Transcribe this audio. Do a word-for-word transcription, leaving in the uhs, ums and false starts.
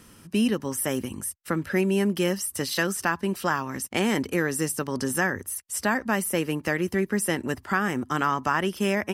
Beatable savings, from premium gifts to show-stopping flowers and irresistible desserts. Start by saving thirty-three percent with Prime on all body care and